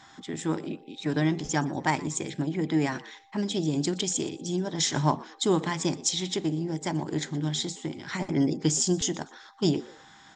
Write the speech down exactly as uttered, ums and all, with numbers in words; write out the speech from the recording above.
就是说有的人比较膜拜一些什么乐队啊，他们去研究这些音乐的时候，就会发现其实这个音乐在某一个程度上是损害人的一个心智的，会